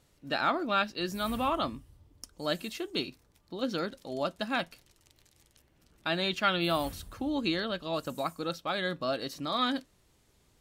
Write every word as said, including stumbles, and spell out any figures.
The hourglass isn't on the bottom, like it should be. Blizzard, what the heck? I know you're trying to be all cool here, like, oh, it's a Black Widow spider, but it's not.